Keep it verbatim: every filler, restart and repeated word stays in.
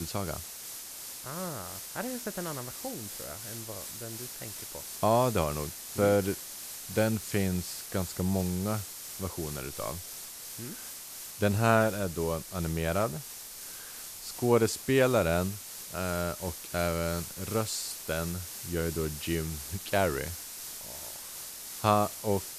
Saga. Ah, här har jag sett en annan version tror jag än vad den du tänker på. Ja, det har nog. För mm. den finns ganska många versioner utav. Mm. Den här är då animerad. Skådespelaren eh, och även rösten gör då Jim Carrey. Oh. Ha, och